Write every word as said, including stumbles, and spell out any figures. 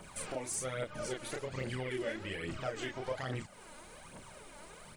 w Polsce z jakiegoś tego prawdziwą ligą N B A. Także i chłopakami